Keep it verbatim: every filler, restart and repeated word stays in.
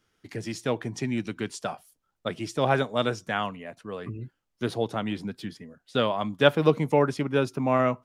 because he still continued the good stuff. Like he still hasn't let us down yet, really, mm-hmm. this whole time using the two-seamer. So I'm definitely looking forward to see what he does tomorrow.